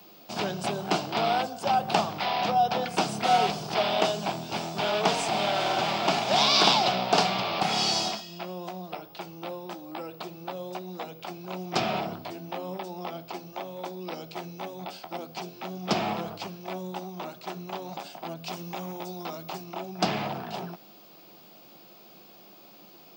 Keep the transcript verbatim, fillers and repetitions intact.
Friends and the ones are come, brothers and slaves and no snare. Hey! Rock and roll, rock and roll, rock and roll, rock and roll, rock and roll, rock and roll, rock and roll, rock and roll, rock and roll, rock and roll, rock and roll, rock and roll.